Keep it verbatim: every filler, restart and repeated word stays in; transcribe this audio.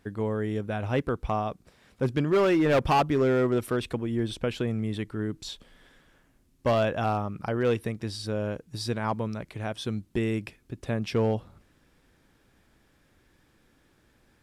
category of that hyperpop that's been really, you know, popular over the first couple of years, especially in music groups. But um, I really think this is a this is an album that could have some big potential.